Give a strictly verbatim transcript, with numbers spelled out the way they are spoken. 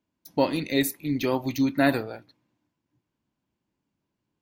با این اسم اینجا وجود ندارد.